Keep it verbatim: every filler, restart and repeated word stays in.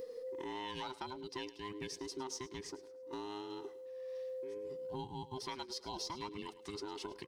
Uh, I alla fall om du tänker businessmässigt liksom. Uh, och, och, och sen att du ska sälja biljetter och sådana saker.